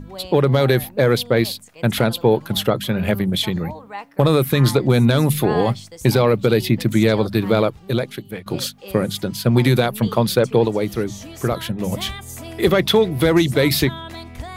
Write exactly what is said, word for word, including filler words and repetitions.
automotive, aerospace, and transport, construction, and heavy machinery. One of the things that we're known for is our ability to be able to develop electric vehicles, for instance, and we do that from concept all the way through production launch. If I talk very basic